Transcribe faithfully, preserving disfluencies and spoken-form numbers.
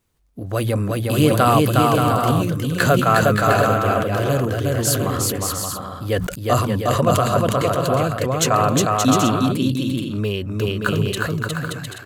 वयं यत् अहं भवतः त्यक्त्वा गच्छामि इति मे दुःखं जायते।